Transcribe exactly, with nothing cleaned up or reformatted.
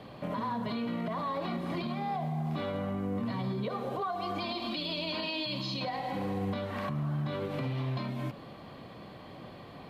Облетает свет на любовь девичья.